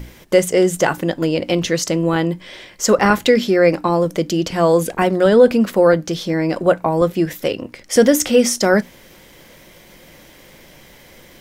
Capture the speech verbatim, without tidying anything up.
This is definitely an interesting one. So after hearing all of the details, I'm really looking forward to hearing what all of you think. So this case starts